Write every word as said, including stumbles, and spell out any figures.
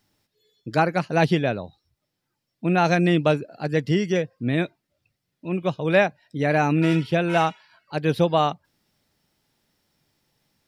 घर का हलाशी ले लो। उन्होंने कहा नहीं बस अच्छा ठीक है। मैं उनको बोला यार हमने इंशाल्लाह आज सुबह